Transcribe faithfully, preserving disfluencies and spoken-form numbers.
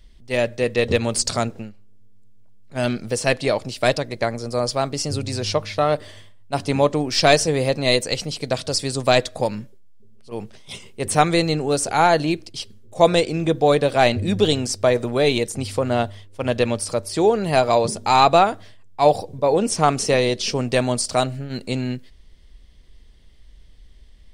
der, der, der Demonstranten. Ähm, weshalb die auch nicht weitergegangen sind, sondern es war ein bisschen so diese Schockstarre nach dem Motto, scheiße, wir hätten ja jetzt echt nicht gedacht, dass wir so weit kommen. So, jetzt haben wir in den U S A erlebt, ich komme in Gebäude rein. Übrigens, by the way, jetzt nicht von einer, von einer Demonstration heraus, aber auch bei uns haben es ja jetzt schon Demonstranten in